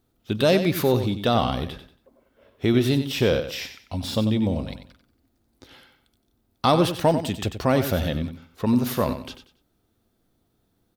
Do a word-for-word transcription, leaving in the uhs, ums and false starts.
The day before he died, he was in church on Sunday morning. I was prompted to pray for him from the front.